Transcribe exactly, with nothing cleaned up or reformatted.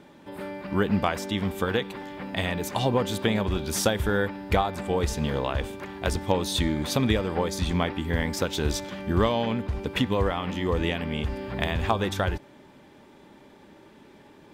written by Steven Furtick, and it's all about just being able to decipher God's voice in your life, as opposed to some of the other voices you might be hearing, such as your own, the people around you, or the enemy, and how they try to